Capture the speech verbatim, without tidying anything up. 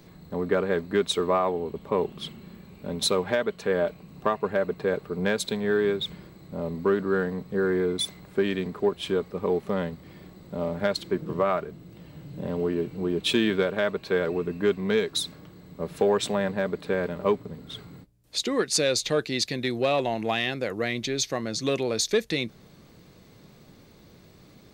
and we've got to have good survival of the poults. And so habitat, proper habitat for nesting areas, um, brood rearing areas, feeding, courtship, the whole thing uh, has to be provided. And we, we achieve that habitat with a good mix of forest land habitat and openings. Stewart says turkeys can do well on land that ranges from as little as fifteen